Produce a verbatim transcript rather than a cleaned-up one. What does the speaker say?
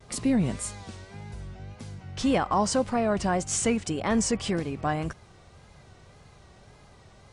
experience. Kia also prioritized safety and security by including